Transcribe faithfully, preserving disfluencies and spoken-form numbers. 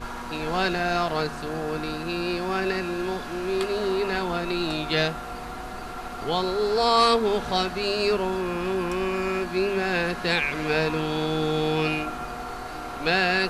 ولا رسوله ولا المؤمنين وليا والله خبير بما تعملون. ما